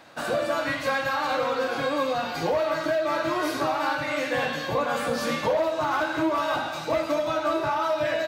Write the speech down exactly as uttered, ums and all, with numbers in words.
Să vicina rolă tua, ora treba dușmanine, ora sluši koma tua, od koma notave.